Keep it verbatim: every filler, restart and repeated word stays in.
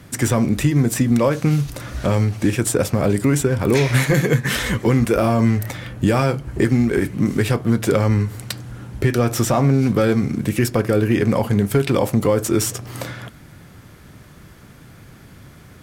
Insgesamt ein Team mit sieben Leuten, ähm, die ich jetzt erstmal alle grüße. Hallo. Und ähm, ja, eben, ich, ich habe mit ähm, Petra zusammen, weil die Griesbad Galerie eben auch in dem Viertel auf dem Kreuz ist,